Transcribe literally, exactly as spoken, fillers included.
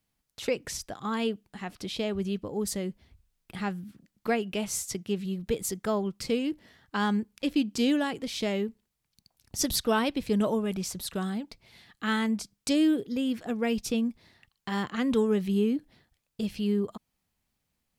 tricks that I have to share with you, but also have great guests to give you bits of gold too. Um, if you do like the show, subscribe if you're not already subscribed, and do leave a rating uh, and or review if you